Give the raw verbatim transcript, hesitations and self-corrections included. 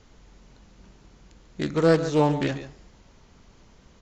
играть зомби